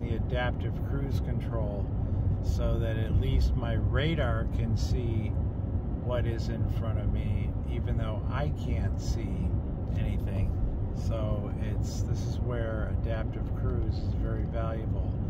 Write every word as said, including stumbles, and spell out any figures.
the adaptive cruise control so that at least my radar can see what is in front of me, even though I can't see anything. So it's this is where adaptive cruise is very valuable.